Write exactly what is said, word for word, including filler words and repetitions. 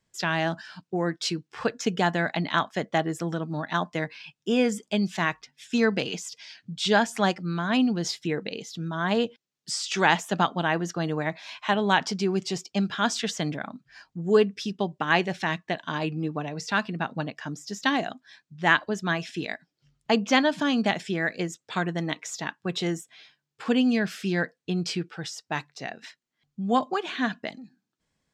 style or to put together an outfit that is a little more out there is in fact fear-based, just like mine was fear-based. My stress about what I was going to wear had a lot to do with just imposter syndrome. Would people buy the fact that I knew what I was talking about when it comes to style? That was my fear. Identifying that fear is part of the next step, which is putting your fear into perspective. What would happen